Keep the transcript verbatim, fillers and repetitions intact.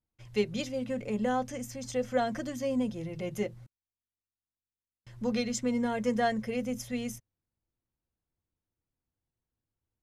ve bir virgül elli altı İsviçre frankı düzeyine geriledi. Bu gelişmenin ardından Credit Suisse